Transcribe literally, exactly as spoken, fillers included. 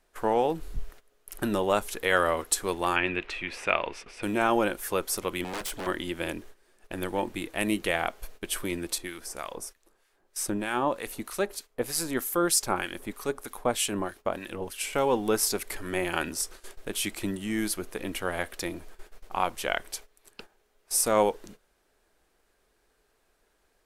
Control and the left arrow to align the two cells. So now when it flips, it'll be much more even and there won't be any gap between the two cells. So now if you clicked, if this is your first time, if you click the question mark button, it'll show a list of commands that you can use with the interacting object. So